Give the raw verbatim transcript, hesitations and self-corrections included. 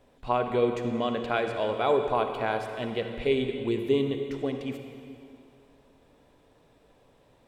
Podgo to monetize all of our podcasts and get paid within twenty